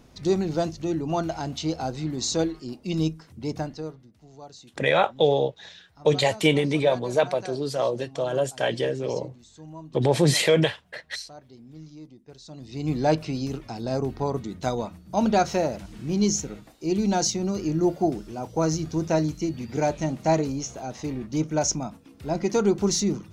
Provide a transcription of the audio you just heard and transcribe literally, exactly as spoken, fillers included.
deux mille vingt-deux, le monde entier a vu le seul et unique détenteur du pouvoir suprême. Prueba o, o ya tienen, digamos, zapatos usados de todas las tallas o cómo funciona. Par des milliers de personnes venues l'accueillir à l'aéroport de Tawa. Hommes d'affaires, ministres, élus nationaux et locaux, la quasi-totalité du gratin taréiste a fait le déplacement. L'enquêteur de poursuivre